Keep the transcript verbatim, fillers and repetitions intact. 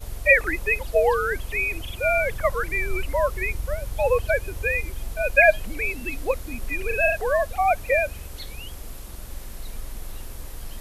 Everything horror, it seems. Uh, cover news, marketing, press, all those types of things. Uh, that's mainly what we do in that for our podcast.